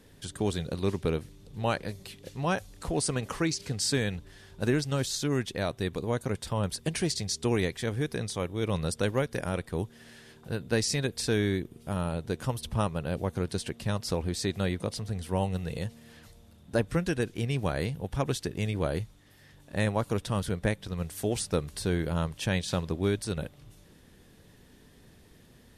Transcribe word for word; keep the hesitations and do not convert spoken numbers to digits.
which is causing a little bit of might might cause some increased concern. Uh, there is no sewerage out there, but the Waikato Times, interesting story actually. I've heard the inside word on this. They wrote the article. Uh, they sent it to uh, the comms department at Waikato District Council, who said, no, you've got some things wrong in there. They printed it anyway, or published it anyway, and Waikato Times went back to them and forced them to um, change some of the words in it.